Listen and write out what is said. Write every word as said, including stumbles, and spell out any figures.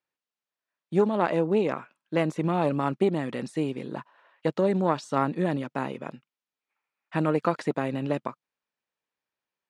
Jumala Euia lensi maailmaan pimeyden siivillä ja toi muassaan yön ja päivän. Hän oli kaksipäinen lepakko.